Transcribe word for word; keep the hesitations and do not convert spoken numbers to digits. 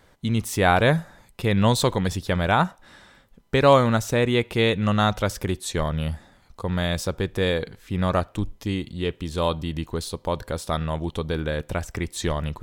iniziare, che non so come si chiamerà, però è una serie che non ha trascrizioni. Come sapete, finora tutti gli episodi di questo podcast hanno avuto delle trascrizioni,